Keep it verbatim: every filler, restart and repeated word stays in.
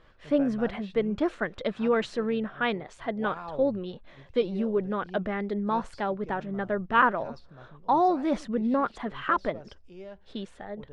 Things would have been different if your Serene Highness had not told me that you would not abandon Moscow without another battle. All this would not have happened, he said.